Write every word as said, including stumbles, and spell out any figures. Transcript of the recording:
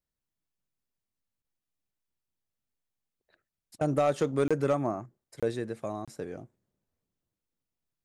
Sen daha çok böyle drama, trajedi falan seviyorsun.